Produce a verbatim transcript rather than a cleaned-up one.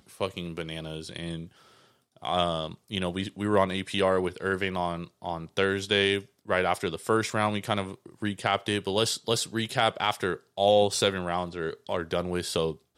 fucking bananas. And, um, you know, we, we were on A P R with Irving on, on Thursday, right after the first round. We kind of recapped it, but let's, let's recap after all seven rounds are, are done with. So